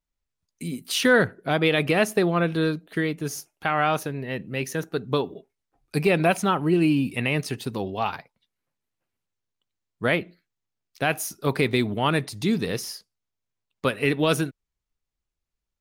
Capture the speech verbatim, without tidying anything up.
Sure. I mean, I guess they wanted to create this powerhouse and it makes sense, but, but again, that's not really an answer to the why, right? That's okay. They wanted to do this, but it wasn't